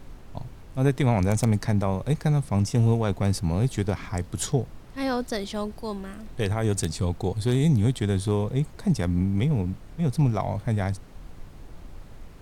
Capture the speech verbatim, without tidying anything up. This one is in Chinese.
哦，那在订房网站上面看到，哎，看到房间或外观什么，觉得还不错。它有整修过吗？对，它有整修过，所以你会觉得说，哎，看起来没有没有这么老，看起来